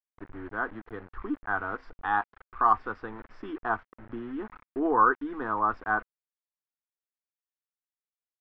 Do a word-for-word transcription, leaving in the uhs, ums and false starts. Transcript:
To do that, you can tweet at us at processing C F B or email us at